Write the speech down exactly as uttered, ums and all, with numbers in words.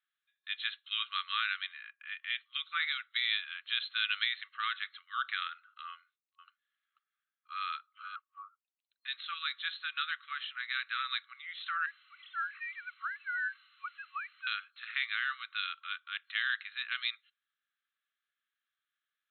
it just blows my mind. I mean, it, it looked like it would be a, just an amazing project to work on. Um, uh, and so, like, just another question I got down, like, when you started, when you started hanging the Brickyard, what's it like to, to hang iron with a, a, a Derek? Is it, I mean,